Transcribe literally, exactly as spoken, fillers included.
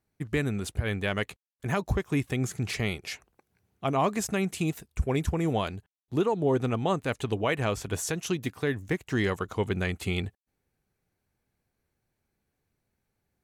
we've been in this pandemic and how quickly things can change. On August nineteenth, twenty twenty-one, little more than a month after the White House had essentially declared victory over COVID nineteen,